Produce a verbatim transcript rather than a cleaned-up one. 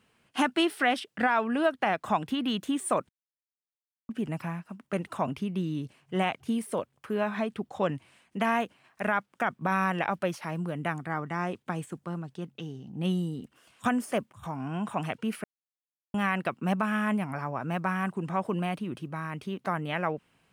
Happy Fresh เราเลือกแต่ของที่ดีที่สดผิดนะคะเป็นของที่ดีและที่สดเพื่อให้ทุกคนได้รับกลับบ้านแล้วเอาไปใช้เหมือนดังเราได้ไปซูเปอร์มาร์เก็ตเองนี่คอนเซปต์ของของ Happy Fresh งานกับแม่บ้านอย่างเราอ่ะแม่บ้านคุณพ่อคุณแม่ที่อยู่ที่บ้านที่ตอนนี้เรา